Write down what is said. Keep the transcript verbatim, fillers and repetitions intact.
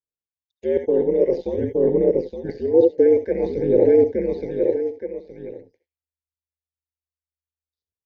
Eh, por alguna razón, eh, por alguna razón, hicimos, pero que no se viera, pero que no se viera, pero que no se viera.